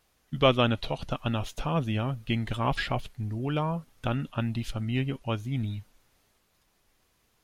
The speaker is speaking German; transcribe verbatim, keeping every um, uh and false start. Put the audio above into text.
Über seine Tochter Anastasia ging Grafschaft Nola dann an die Familie Orsini.